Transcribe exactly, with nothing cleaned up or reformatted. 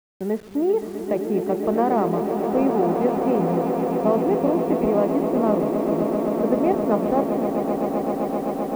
Низ, такие как панорама, по его убеждению, должны просто переводиться на русский. Например, на фразу